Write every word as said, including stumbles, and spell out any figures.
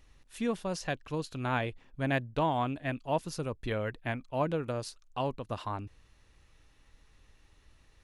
Few of us had closed an eye when at dawn an officer appeared and ordered us out of the Han.